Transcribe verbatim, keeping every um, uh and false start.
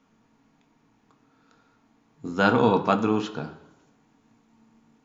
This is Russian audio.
здорово подружка